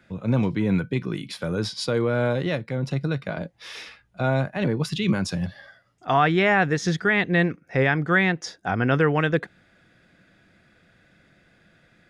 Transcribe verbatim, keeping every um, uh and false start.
And then we'll be in the big leagues, fellas. So, uh, yeah, go and take a look at it. Uh, anyway, what's the G-Man saying? Oh, yeah, this is Grant. And hey, I'm Grant. I'm another one of the